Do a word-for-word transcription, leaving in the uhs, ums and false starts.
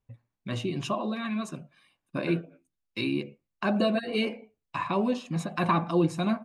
ماشي إن شاء الله يعني مثلًا، فإيه، آآ أبدأ بقى إيه، أحوّش مثلًا أتعب أول سنة